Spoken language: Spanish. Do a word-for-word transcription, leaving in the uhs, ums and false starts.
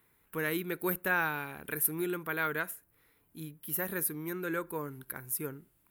por ahí me cuesta resumirlo en palabras, y quizás resumiéndolo con canción,